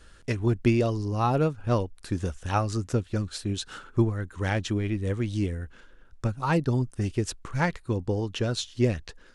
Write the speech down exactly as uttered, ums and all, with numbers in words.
It would be a lot of help to the thousands of youngsters who are graduated every year, but I don't think it's practicable just yet